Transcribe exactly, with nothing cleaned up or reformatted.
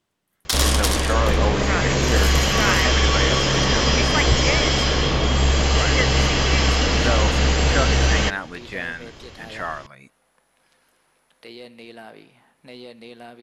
That's Charlie always right. Here. Right. Everybody else is here. It's like Jen. Right. So, Chuck's hanging out with Jen and Charlie.